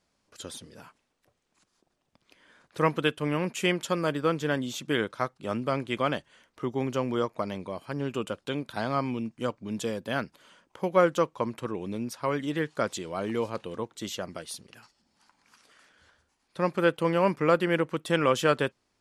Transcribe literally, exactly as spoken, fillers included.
붙였습니다. 트럼프 대통령 취임 첫날이던 지난 이십일 각 연방기관의 불공정 무역 관행과 환율 조작 등 다양한 무역 문제에 대한 포괄적 검토를 오는 사월 일일까지 완료하도록 지시한 바 있습니다. 트럼프 대통령은 블라디미르 푸틴 러시아 대,